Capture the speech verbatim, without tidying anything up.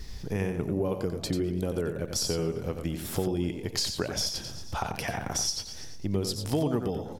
and welcome to another episode of the Fully Expressed podcast, the most vulnerable,